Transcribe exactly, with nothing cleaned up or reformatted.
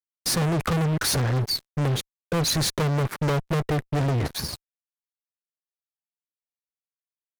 Some economic science knows a system of dogmatic beliefs.